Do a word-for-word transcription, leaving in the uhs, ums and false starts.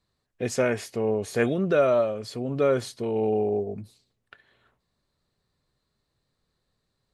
Esa esto, segunda, segunda esto,